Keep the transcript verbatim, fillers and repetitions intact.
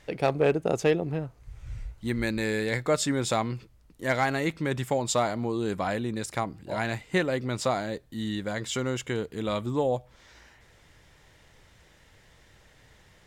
kampe er det, der er tale om her? Jamen, øh, jeg kan godt sige med det samme. Jeg regner ikke med, at de får en sejr mod øh, Vejle i næste kamp. Jeg regner heller ikke med en sejr i hverken Sønderjyske eller Hvidovre.